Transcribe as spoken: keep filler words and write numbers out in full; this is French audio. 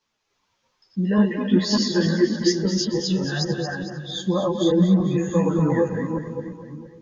Il inclut aussi ce lieu d'exposition nationale, soit au haut du fort Loméal.